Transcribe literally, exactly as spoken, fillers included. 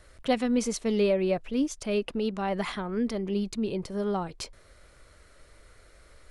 Clever Missus Valeria, please take me by the hand and lead me into the light.